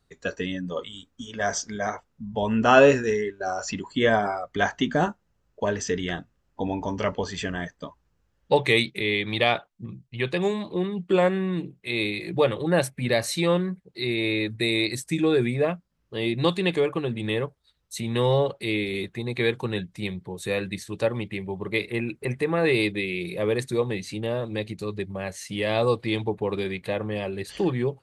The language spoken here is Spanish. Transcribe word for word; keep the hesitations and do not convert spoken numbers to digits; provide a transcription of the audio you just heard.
estás teniendo. Y, y las, las bondades de la cirugía plástica, ¿cuáles serían? Como en contraposición a esto. Ok, eh, mira, yo tengo un, un plan, eh, bueno, una aspiración eh, de estilo de vida. Eh, no tiene que ver con el dinero, sino eh, tiene que ver con el tiempo, o sea, el disfrutar mi tiempo, porque el, el tema de, de haber estudiado medicina me ha quitado demasiado tiempo por dedicarme al estudio